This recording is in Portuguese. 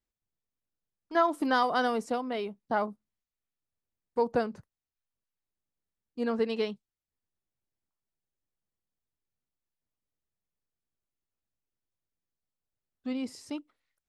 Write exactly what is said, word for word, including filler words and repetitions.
Não, o final. Ah, não, esse é o meio. Tá, voltando. E não tem ninguém. Do início, sim.